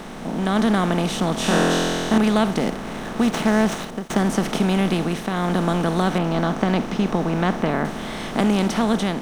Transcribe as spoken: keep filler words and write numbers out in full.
non-denominational church, and we loved it. We cherished the sense of community we found among the loving and authentic people we met there, and the intelligent